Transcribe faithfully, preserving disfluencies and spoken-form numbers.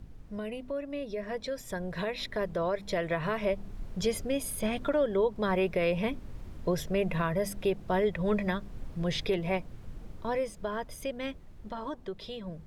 मणिपुर में यह जो संघर्ष का दौर चल रहा है, जिसमें सैकड़ों लोग मारे गए हैं, उसमें ढाढ़स के पल ढूंढना मुश्किल है और इस बात से मैं बहुत दुखी हूँ।